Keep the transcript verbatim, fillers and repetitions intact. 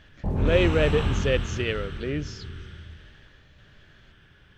Lay red at Z zero, please.